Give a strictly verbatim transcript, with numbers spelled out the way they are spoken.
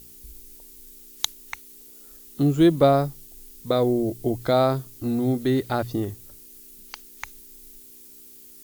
Nzwe ba ba o, o ka nu be afien.